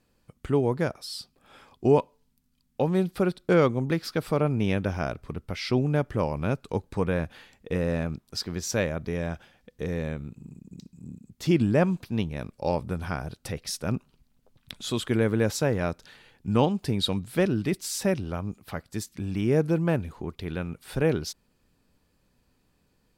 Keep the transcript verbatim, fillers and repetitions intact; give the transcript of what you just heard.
plågas. Och om vi för ett ögonblick ska föra ner det här på det personliga planet och på det, eh, ska vi säga det, eh, tillämpningen av den här texten, så skulle jag vilja säga att någonting som väldigt sällan faktiskt leder människor till en frälsning